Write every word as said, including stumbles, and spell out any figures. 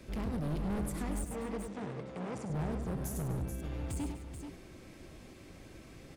Comedy meets high-spirited fun in this well-booked song. See